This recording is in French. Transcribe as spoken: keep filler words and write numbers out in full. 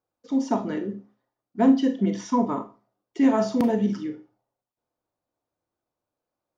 Sarnel, vingt-quatre mille cent vingt Terrasson-Lavilledieu